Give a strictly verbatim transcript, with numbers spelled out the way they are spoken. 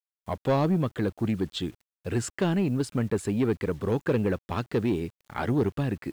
அப்பாவி மக்கள குறி வச்சு ரிஸ்கான இன்வெஸ்ட்மெண்ட்ட செய்ய வைக்கிற புரோக்கருங்கள பாக்கவே அருவருப்பா இருக்கு.